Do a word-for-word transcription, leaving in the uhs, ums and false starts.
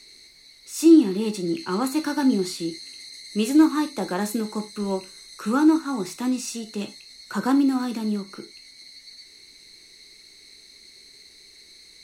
深夜れいじに合わせ鏡をし、水の入ったガラスのコップを桑の葉を下に敷いて鏡の間に置く。